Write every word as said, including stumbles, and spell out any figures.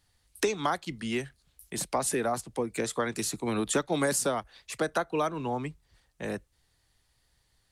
Temaki Beer, esse parceiraço do podcast quarenta e cinco minutos. Já começa espetacular no nome. É,